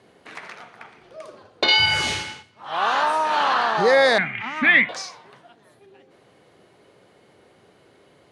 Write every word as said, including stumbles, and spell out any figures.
Yeah, six.